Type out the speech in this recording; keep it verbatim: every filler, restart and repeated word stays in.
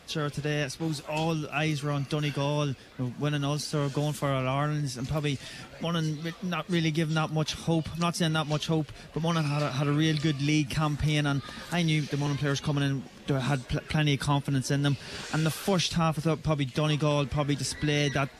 Sure, today I suppose all eyes were on Donegal, you know, winning Ulster, going for All Irelands, and probably Monaghan not really giving that much hope. I'm not saying that much hope, but Monaghan had a, had a real good league campaign, and I knew the Monaghan players coming in, they had pl- plenty of confidence in them. And the first half, I thought probably Donegal probably displayed that